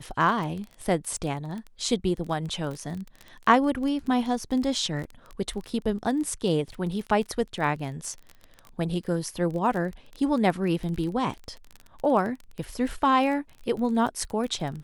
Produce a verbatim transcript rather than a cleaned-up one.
"If I," said Stana, "should be the one chosen, I would weave my husband a shirt which will keep him unscathed when he fights with dragons. When he goes through water, he will never even be wet. Or, if through fire, it will not scorch him.